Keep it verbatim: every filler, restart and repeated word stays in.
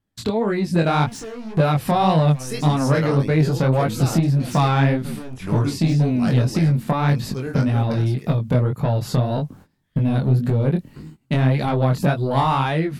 stories that I that I follow on a regular basis. I watched the season five, or season yeah, season five's finale of Better Call Saul, and that was good. And I, I watched that live